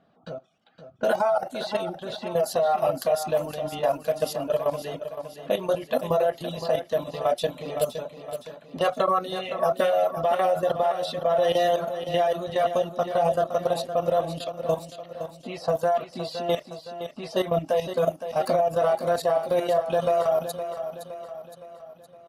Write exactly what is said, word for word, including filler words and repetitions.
तर हा अतिशय इंटरेस्टिंग असा अंक असल्यामुळे मी अंकाच्या संदर्भामध्ये काही मराठी साहित्यामध्ये वाचन केलं होतं. ज्याप्रमाणे आता बारा हजार बाराशे बारा या ऐवजी आपण पंधरा हजार पंधराशे पंधरा म्हणू शकतो. तीस हजार तीसशे तीसही म्हणता येतं. अकरा हजार अकराशे अकराही आपल्याला